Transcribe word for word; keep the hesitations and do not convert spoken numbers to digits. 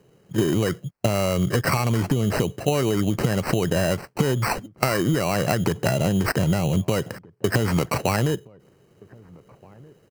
like um, economy's doing so poorly, we can't afford to have kids. Uh, you know, I, I get that. I understand that one. But because of the climate,